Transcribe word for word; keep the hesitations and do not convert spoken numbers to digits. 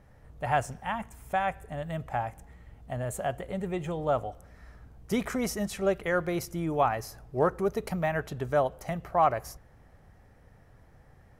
that has an act, fact, and an impact, and that's at the individual level. Decreased Incirlik Air Base D U Is worked with the commander to develop ten products.